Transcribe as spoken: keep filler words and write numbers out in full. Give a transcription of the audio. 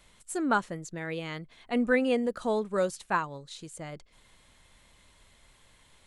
"Some muffins, Marianne, and bring in the cold roast fowl," she said.